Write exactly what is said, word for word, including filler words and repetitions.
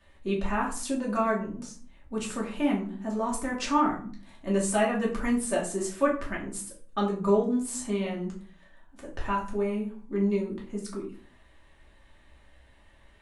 He passed through the gardens, which for him had lost their charm, and the sight of the princess's footprints on the golden sand of the pathway renewed his grief.